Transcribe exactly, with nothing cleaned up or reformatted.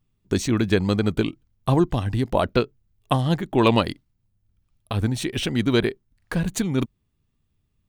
മുത്തശ്ശിയുടെ ജന്മദിനത്തിൽ അവൾ പാടിയ പാട്ട് ആകെ കുളമായി. അതിനുശേഷം ഇതുവരെ കരച്ചിൽ നിർ